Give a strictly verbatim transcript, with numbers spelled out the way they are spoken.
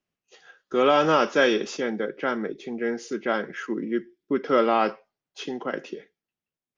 格拉纳在野线的战美清真寺站属于布特拉轻快铁。